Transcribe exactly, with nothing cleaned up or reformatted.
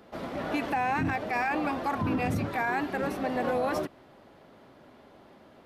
Kita akan mengkoordinasikan terus-menerus